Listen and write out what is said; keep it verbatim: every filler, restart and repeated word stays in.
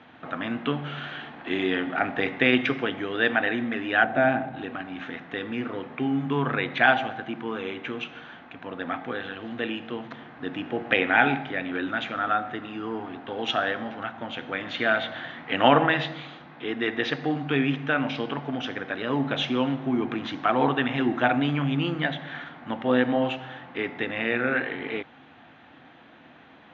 departamento. Eh, ante este hecho, pues yo de manera inmediata le manifesté mi rotundo rechazo a este tipo de hechos, que por demás pues es un delito de tipo penal que a nivel nacional han tenido, todos sabemos, unas consecuencias enormes. Eh, desde ese punto de vista, nosotros como Secretaría de Educación, cuyo principal orden es educar niños y niñas, no podemos eh, tener... Eh,